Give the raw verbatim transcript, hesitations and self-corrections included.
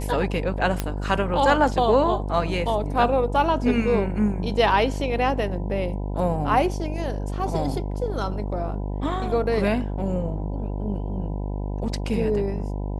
이렇게 여기 알았어. 가로로 어, 잘라주고 어, 어, 어, 이해했습니다. 어, 가로로 잘라주고 음, 음. 이제 아이싱을 해야 되는데 어. 아이싱은 사실 어. 쉽지는 않을 거야. 이거를 그래? 어. 음, 음, 음. 어떻게 그... 해야 돼?